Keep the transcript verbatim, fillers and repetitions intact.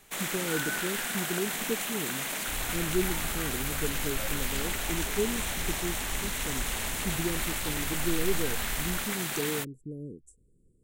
provide the correct identification and limit time have been placed in the vault in accordance with the boost system to be understand the driver using day and night.